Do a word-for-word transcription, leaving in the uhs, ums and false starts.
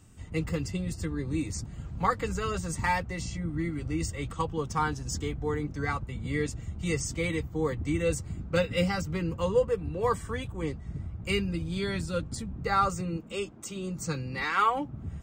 and continues to release. Mark Gonzalez has had this shoe re-released a couple of times in skateboarding throughout the years. He has skated for Adidas, but it has been a little bit more frequent in the years of two thousand eighteen to now.